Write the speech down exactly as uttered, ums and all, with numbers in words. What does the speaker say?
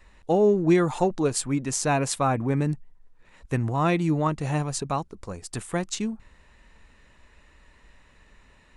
Oh, we're hopeless, we dissatisfied women. Then why do you want to have us about the place? To fret you?